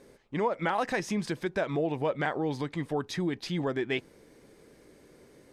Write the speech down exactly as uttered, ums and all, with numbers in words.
You know what? Malachi seems to fit that mold of what Matt Rhule's looking for to a T, where they... they